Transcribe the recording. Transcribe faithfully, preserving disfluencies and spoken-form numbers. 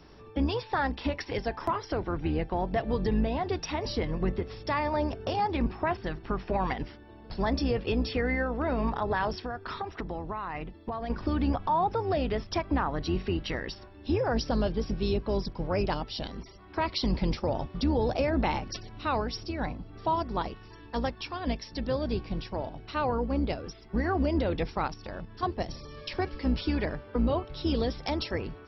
The Nissan Kicks is a crossover vehicle that will demand attention with its styling and impressive performance. Plenty of interior room allows for a comfortable ride while including all the latest technology features. Here are some of this vehicle's great options: traction control, dual airbags, power steering, fog lights, electronic stability control, power windows, rear window defroster, compass, trip computer, remote keyless entry,